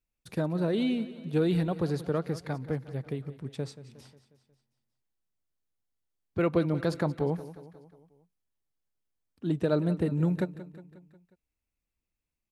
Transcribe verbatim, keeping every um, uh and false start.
Nos quedamos ahí. Yo dije, no, pues espero a que escampe, ya que hijo de puchas. Pero pues nunca escampó. Literalmente nunca.